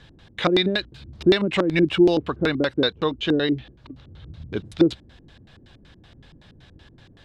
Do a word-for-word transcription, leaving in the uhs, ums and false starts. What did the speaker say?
cutting it. Today I'm going to try a new tool for cutting back that choke cherry. It's this